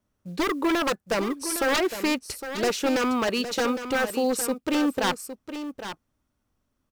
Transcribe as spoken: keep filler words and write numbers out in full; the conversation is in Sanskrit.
दुर्गुणवत्तं सोय फिट लशुनं मरीचं टोफू सुप्रीम प्राप्त